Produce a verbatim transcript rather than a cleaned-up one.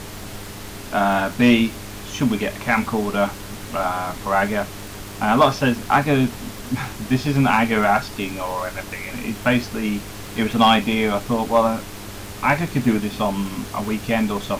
Uh, B, should we get a camcorder uh, for Agger? Uh, like I said, Agger, this isn't Agger asking or anything. It's basically, it was an idea. I thought, well, uh, Agger could do this on a weekend or something.